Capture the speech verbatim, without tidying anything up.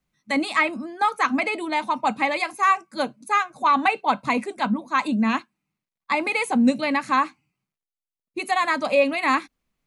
แต่นี่ไอซ์นอกจากไม่ได้ดูแลความปลอดภัยแล้วยังสร้างเกิดสร้างความไม่ปลอดภัยขึ้นกับลูกค้าอีกนะไอซ์ไม่ได้สำนึกเลยนะคะพิจารณาตัวเองด้วยนะ